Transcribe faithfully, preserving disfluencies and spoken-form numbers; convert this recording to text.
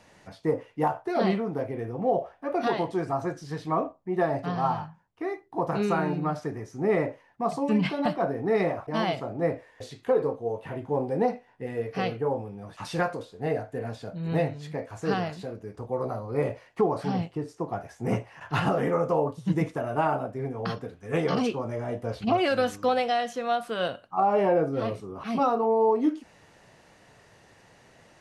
してやってはみるんだけれども、やっぱりこう途中で挫折してしまうみたいな人が結構たくさんいましてですね、まあそういった中でね、山口さんね、しっかりとこうキャリコンでね、えー、この業務の柱としてね、やってらっしゃってね、しっかり稼いでらっしゃるというところなので、今日はその秘訣とかですね、あの、いろいろとお聞きできたらな、なんていうふうに思ってるんでね、よろしくお願いいたします。はい、よろしくお願いします。はい、ありがとうございます。まああの、ゆき